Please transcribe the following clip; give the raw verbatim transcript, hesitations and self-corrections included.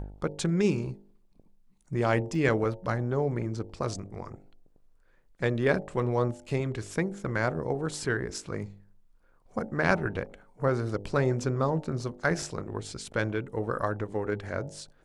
But to me, the idea was by no means a pleasant one. And yet, when one came to think the matter over seriously, what mattered it whether the plains and mountains of Iceland were suspended over our devoted heads,